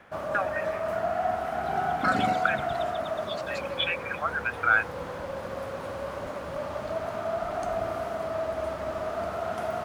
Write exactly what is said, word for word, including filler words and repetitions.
Zeker een lange wedstrijd.